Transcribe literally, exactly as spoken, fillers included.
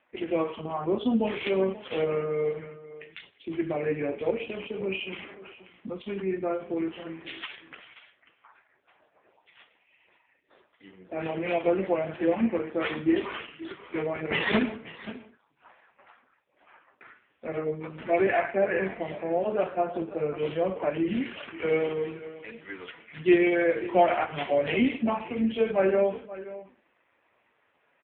Kiedy co ma rozum, bo چیزی برای یادداشت داشته باشه مثل برای خودتون برنامه اول قرآن با کتاب یک جوان برای اکثر انسان‌ها در خاص دنیا صحیح یه کار احمقانه ایست محسوب میشه و یا